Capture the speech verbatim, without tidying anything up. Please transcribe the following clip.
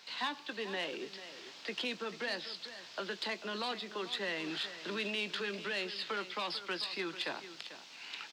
have to be made to keep abreast of the technological change that we need to embrace for a prosperous future.